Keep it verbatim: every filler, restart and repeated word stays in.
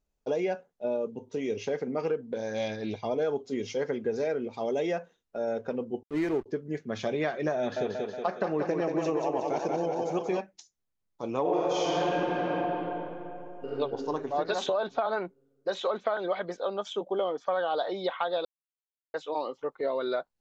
حواليا آه، بتطير، شايف المغرب آه، اللي حواليا بتطير، شايف الجزائر اللي حواليا آه، كانت بتطير وبتبني في مشاريع الى اخره، حتى موريتانيا وجزر القمر في اخر امم افريقيا. فاللي هو بالظبط. وصل لك ما هو ده الفكره؟ السؤال فعلا، ده السؤال فعلا الواحد بيسأله نفسه كل ما بيتفرج على اي حاجه، كاس امم افريقيا ولا